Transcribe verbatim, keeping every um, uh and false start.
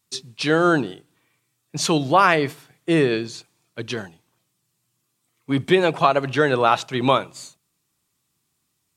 journey. And so life is a journey. We've been on quite a journey the last three months.